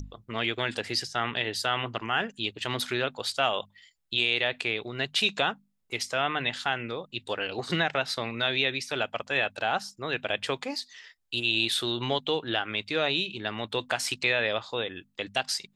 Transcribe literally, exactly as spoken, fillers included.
¿no? Yo con el taxista estábamos, estábamos normal y escuchamos ruido al costado. Y era que una chica estaba manejando y por alguna razón no había visto la parte de atrás, ¿no? Del parachoques y su moto la metió ahí y la moto casi queda debajo del, del taxi.